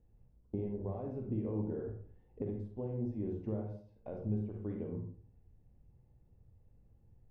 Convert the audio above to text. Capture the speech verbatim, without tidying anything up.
In Rise of the Ogre, it explains he is dressed as Mister Freedom.